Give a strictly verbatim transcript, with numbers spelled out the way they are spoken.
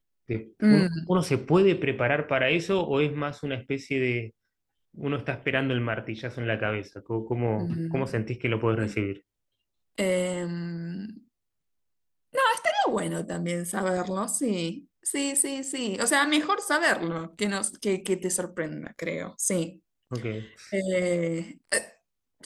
Te- ¿Uno, Mm, uno se puede preparar para eso o es más una especie de, uno está esperando el martillazo en la cabeza? ¿Cómo, cómo, cómo ujú. sentís que lo podés recibir? Em, no, estaría bueno también saberlo, sí. Sí, sí, sí. O sea, mejor saberlo que, nos, que, que te sorprenda, creo. Sí. Ok. Eh,